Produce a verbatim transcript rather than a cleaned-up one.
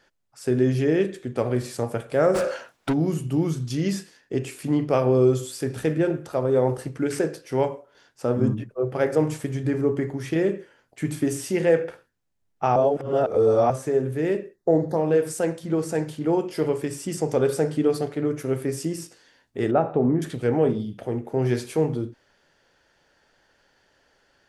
C'est léger, tu as réussi à en faire quinze, douze, douze, dix, et tu finis par... euh, c'est très bien de travailler en triple sept, tu vois. Ça veut dire, Hmm. euh, par exemple, tu fais du développé couché, tu te fais six reps à un euh, assez élevé, on t'enlève cinq kilos, cinq kilos, tu refais six, on t'enlève cinq kilos, cinq kilos, tu refais six, et là, ton muscle, vraiment, il prend une congestion de...